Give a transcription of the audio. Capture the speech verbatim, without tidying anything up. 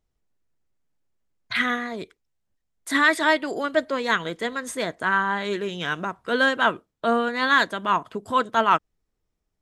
ใช่ใช่ใช่ดูอ้วนเป็นตัวอย่างเลยเจ้มันเสียใจอะไรอย่างเงี้ยแบบก็เลยแบบเออเนี่ยแหละจะบอกทุกคนตลอด